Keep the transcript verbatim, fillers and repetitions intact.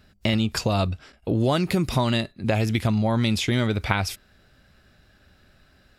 any club. One component that has become more mainstream over the past